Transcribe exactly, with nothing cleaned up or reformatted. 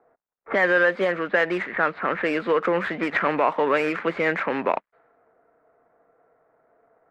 现在的建筑在历史上曾是一座中世纪城堡和文艺复兴城堡。